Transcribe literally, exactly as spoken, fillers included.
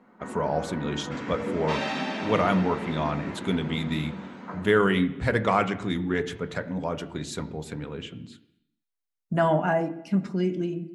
for all simulations, but for what I'm working on, it's going to be the very pedagogically rich but technologically simple simulations. No, I completely